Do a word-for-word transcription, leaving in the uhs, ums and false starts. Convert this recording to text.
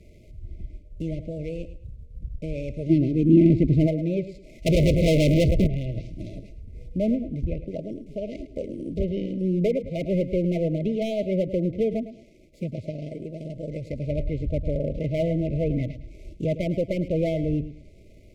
Y la pobre, eh, pues nada, venía, se pasaba el mes, había que poner la nada, nada. Bueno, decía el cura, bueno, pues ahora, pues, pues bueno, pues ahora recete una Ave María, recete un credo. Se pasaba, llevaba la pobre, se pasaba tres y cuatro, rezaba, no rezaba y nada. Y a tanto, tanto ya le...